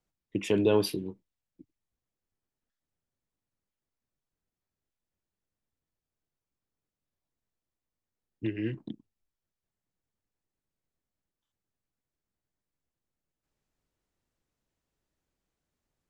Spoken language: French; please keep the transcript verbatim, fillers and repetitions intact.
que tu aimes bien aussi, non? Mhm.